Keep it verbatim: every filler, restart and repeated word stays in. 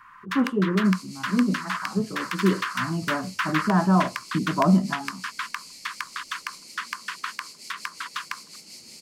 会是一个问题吗？因为警察查的时候不是也查那个他的驾照、你的保险单吗？